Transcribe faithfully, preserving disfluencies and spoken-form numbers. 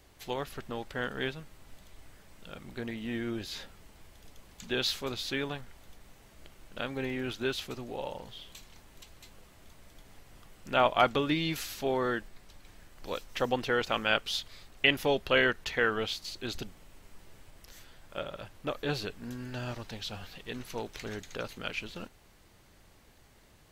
floor for no apparent reason. I'm going to use this for the ceiling. And I'm going to use this for the walls. Now, I believe for what Trouble in Terrorist Town maps, info player terrorists is the uh no is it? No, I don't think so. Info player deathmatch, isn't it?